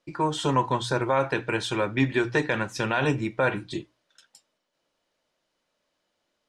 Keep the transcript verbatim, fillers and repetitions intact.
sono conservate presso la Biblioteca Nazionale di Parigi.